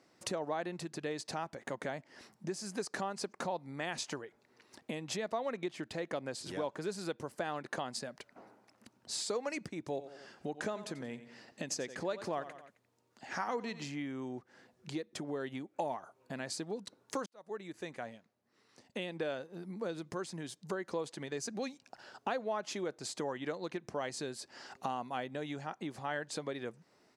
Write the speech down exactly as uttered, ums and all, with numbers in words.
dovetail right into today's topic, okay? This is this concept called mastery. And Jeff, I want to get your take on this as yeah. well, because this is a profound concept. So many people will come to me and say, Clay Clark, how did you get to where you are? And I said, well, first off, where do you think I am? And uh, as a person who's very close to me, they said, well, I watch you at the store. You don't look at prices. Um, I know you ha- you've hired somebody to